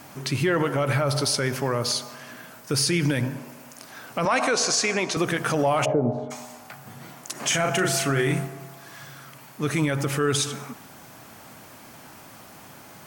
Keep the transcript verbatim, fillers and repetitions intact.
to hear what God has to say for us this evening. I'd like us this evening to look at Colossians chapter three, looking at the first